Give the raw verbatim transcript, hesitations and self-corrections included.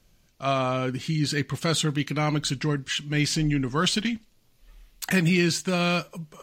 Uh, he's a professor of economics at George Mason University, and he is the